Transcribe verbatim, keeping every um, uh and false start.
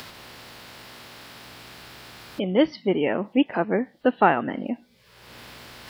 In this video, we cover the File menu.